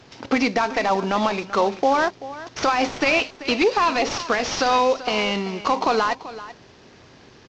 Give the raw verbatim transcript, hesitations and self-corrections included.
pretty dark that I would normally go for. So I say if you have espresso and cocoa latte,